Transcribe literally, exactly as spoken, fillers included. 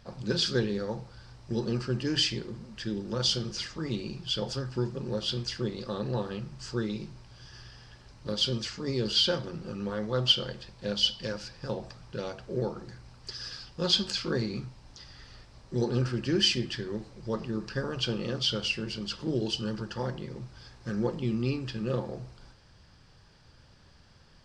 This video will introduce you to Lesson three, Self-Improvement Lesson three, online, free. Lesson three of seven on my website, s f help dot org. Lesson three will introduce you to what your parents and ancestors and schools never taught you, and what you need to know